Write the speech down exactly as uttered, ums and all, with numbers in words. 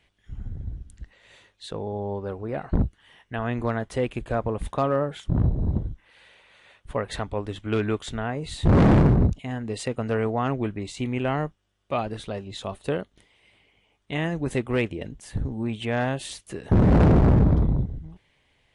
So there we are. Now I'm gonna take a couple of colors. For example, this blue looks nice, and the secondary one will be similar but slightly softer. And with a gradient, we just